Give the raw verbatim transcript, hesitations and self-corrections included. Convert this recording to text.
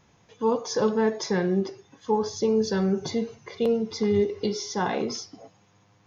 Thoughts overturned, forcing them to cling to his size.